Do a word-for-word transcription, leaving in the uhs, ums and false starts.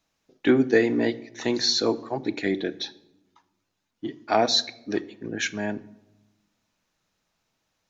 “Do they make things so complicated?” he asked the Englishman.